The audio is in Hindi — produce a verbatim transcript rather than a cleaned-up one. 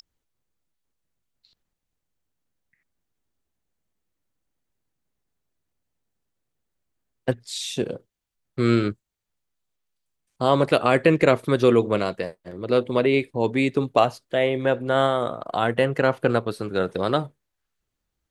अच्छा। हम्म। हाँ मतलब आर्ट एंड क्राफ्ट में जो लोग बनाते हैं, मतलब तुम्हारी एक हॉबी, तुम पास टाइम में अपना आर्ट एंड क्राफ्ट करना पसंद करते हो, है ना?